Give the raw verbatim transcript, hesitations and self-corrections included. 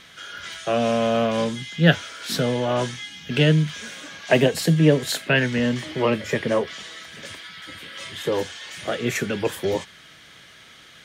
Um, yeah, so, um, again, I got Symbiote Spider-Man. Wanted to check it out. So, uh, issue number four.